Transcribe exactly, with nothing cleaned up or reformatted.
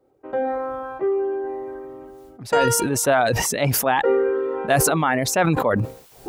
I'm sorry, this this uh, this A flat. That's a minor seventh chord.